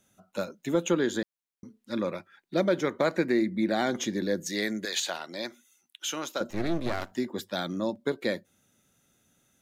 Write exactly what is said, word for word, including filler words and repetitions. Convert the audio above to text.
Ti faccio l'esempio. Allora, la maggior parte dei bilanci delle aziende sane sono stati rinviati quest'anno perché